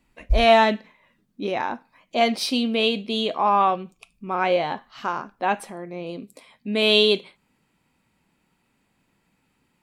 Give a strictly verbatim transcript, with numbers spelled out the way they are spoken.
And yeah, and she made the um Maya, ha, that's her name, made